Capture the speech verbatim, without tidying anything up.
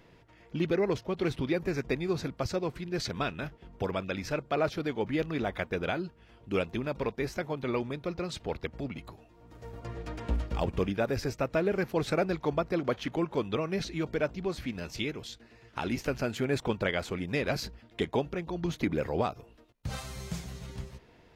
liberó a los cuatro estudiantes detenidos el pasado fin de semana por vandalizar Palacio de Gobierno y la Catedral durante una protesta contra el aumento al transporte público. Autoridades estatales reforzarán el combate al huachicol con drones y operativos financieros. Alistan sanciones contra gasolineras que compren combustible robado.